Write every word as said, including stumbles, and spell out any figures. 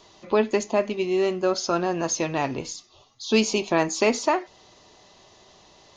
El puerto está dividido en dos zonas nacionales: suiza y francesa.